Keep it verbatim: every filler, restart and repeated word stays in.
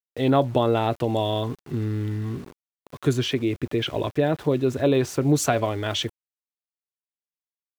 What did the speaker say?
én abban látom a, mm, a közösségépítés alapját, hogy az először muszáj valami másik